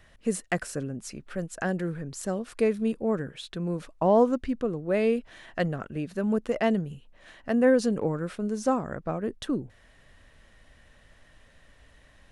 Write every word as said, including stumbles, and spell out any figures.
His Excellency Prince Andrew himself gave me orders to move all the people away and not leave them with the enemy, and there is an order from the Tsar about it too."